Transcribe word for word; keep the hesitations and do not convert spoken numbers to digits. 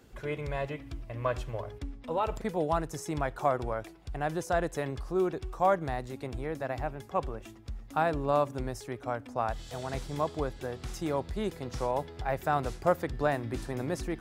creating magic, and much more. A lot of people wanted to see my card work, and I've decided to include card magic in here that I haven't published. I love the mystery card plot, and when I came up with the T O P control, I found a perfect blend between the mystery